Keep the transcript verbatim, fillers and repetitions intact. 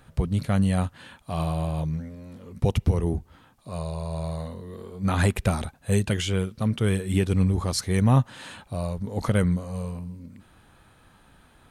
podnikania a podporu na hektár. Hej, takže tamto je jednoduchá schéma. Okrem